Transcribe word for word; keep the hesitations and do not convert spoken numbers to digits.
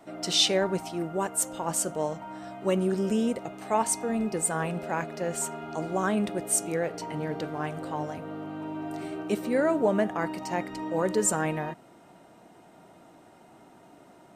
to share with you what's possible when you lead a prospering design practice aligned with spirit and your divine calling. If you're a woman architect or designer